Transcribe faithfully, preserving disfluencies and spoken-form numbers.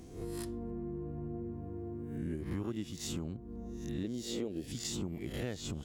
Le Bureau des fictions, l'émission de fiction et création